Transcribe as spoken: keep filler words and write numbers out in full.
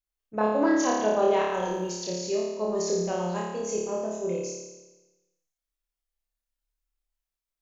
Va començar a treballar a l'administració com a subdelegat principal de Forest.